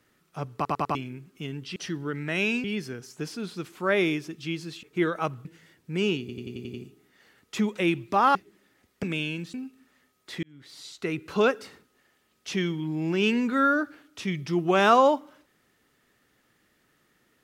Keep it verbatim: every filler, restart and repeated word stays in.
abiding in Jesus. To remain in Jesus. This is the phrase that Jesus here, abide me. To abide means to stay put, to linger, to dwell.